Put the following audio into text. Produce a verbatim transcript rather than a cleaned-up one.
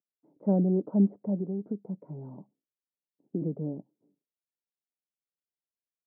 전을 건축하기를 부탁하여 이르되